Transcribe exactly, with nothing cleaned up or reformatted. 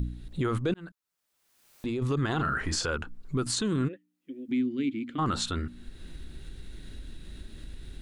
You have been an lady of the manor, he said, but soon you will be Lady Coniston.